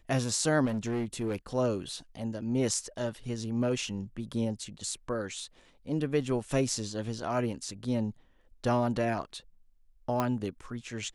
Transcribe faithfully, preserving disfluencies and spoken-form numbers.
As the sermon drew to a close, and the mist of his emotion began to disperse, individual faces of his audience again dawned out on the preacher's